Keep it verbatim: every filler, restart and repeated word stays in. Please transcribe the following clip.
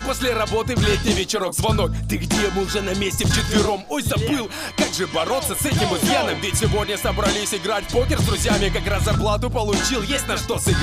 После работы в летний вечерок звонок. Ты где? Мы уже на месте вчетвером. Ой, забыл, как же бороться с этим изъяном. Ведь сегодня собрались играть в покер с друзьями. Как раз зарплату получил, есть на что сыграть.